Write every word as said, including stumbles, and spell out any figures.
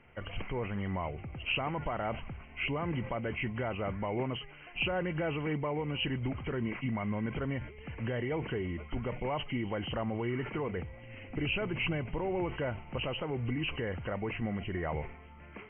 тоже немал. Сам аппарат, шланги подачи газа от баллонов, сами газовые баллоны с редукторами и манометрами, горелка и тугоплавкие вольфрамовые электроды, присадочная проволока по составу близкая к рабочему материалу.